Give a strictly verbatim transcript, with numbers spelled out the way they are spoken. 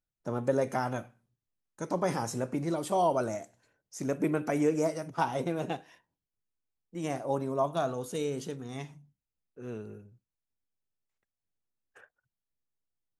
แต่มันเป็นรายการแบบก็ต้องไปหาศิลปินที่เราชอบอ่ะแหละศิลปินมันไปเยอะแยะจังไปใช่ไหมล่ะนี่ไงโอนิวร้องกับโรเซ่ใช่ไหมเออ